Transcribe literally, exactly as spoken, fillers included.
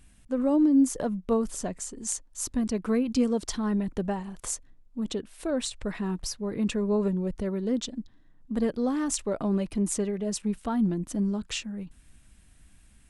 The Romans of both sexes spent a great deal of time at the baths, which at first perhaps were interwoven with their religion, but at last were only considered as refinements and luxury.